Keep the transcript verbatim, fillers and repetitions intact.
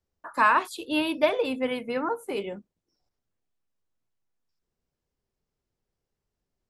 kart e delivery, viu, meu filho?